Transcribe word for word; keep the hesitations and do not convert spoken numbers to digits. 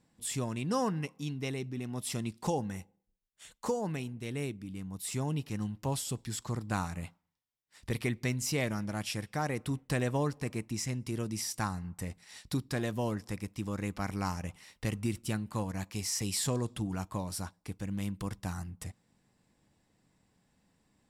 emozioni, non indelebili emozioni. Come? Come indelebili emozioni che non posso più scordare. Perché il pensiero andrà a cercare tutte le volte che ti sentirò distante, tutte le volte che ti vorrei parlare, per dirti ancora che sei solo tu la cosa che per me è importante.